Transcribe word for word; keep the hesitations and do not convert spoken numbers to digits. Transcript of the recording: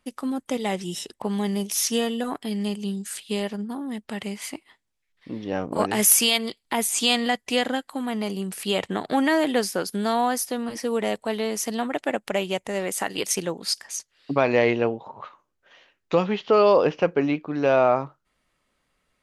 Y como te la dije, como en el cielo, en el infierno, me parece. Ya, O vale. así en, así en la tierra como en el infierno. Uno de los dos. No estoy muy segura de cuál es el nombre, pero por ahí ya te debe salir si lo buscas. Vale, ahí la busco. ¿Tú has visto esta película?